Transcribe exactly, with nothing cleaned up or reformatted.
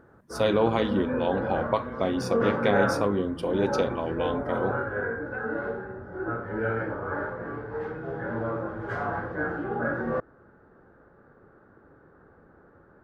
細佬喺元朗河北第十一街收養咗一隻流浪狗。